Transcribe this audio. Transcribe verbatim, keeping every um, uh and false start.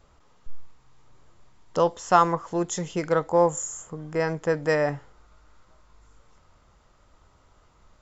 топ самых лучших игроков ген тэ дэ